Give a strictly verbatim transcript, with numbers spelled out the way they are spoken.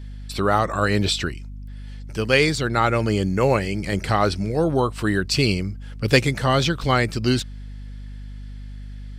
throughout our industry. Delays are not only annoying and cause more work for your team, but they can cause your client to lose